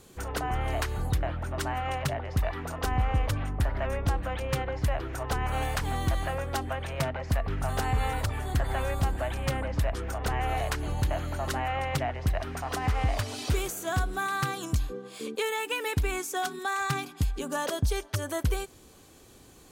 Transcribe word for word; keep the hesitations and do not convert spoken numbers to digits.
For my head, sweat for my head, I just sweat for my head. Tata in my body, I just sweat for my head. Tata in my body, I just sweat for my head. Tata in my body, I just sweat for my head. Sweat for my head, I just sweat for my head. Peace of mind, you done give me peace of mind. You got a chick to the thick.